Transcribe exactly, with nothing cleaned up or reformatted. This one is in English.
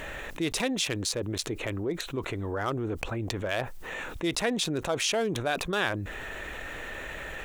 "The attention," said Mister Kenwigs, looking around with a plaintive air, "the attention that I've shown to that man."